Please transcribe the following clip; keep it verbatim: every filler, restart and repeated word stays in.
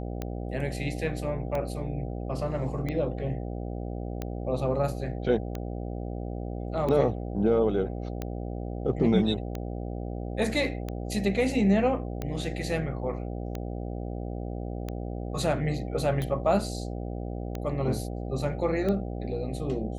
ya no existen, son, son pasaron a mejor vida o qué, o los abordaste. Sí. Ah, okay. No, ya valió. Es un niño. Es que si te cae ese dinero, no sé qué sea mejor. O sea, mis, o sea, mis papás, cuando les los han corrido y les dan su,